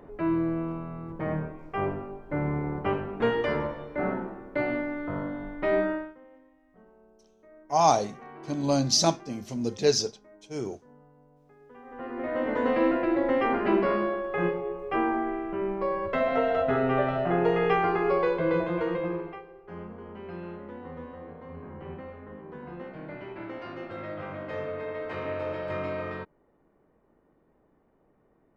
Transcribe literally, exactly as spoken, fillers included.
I can learn something from the desert too.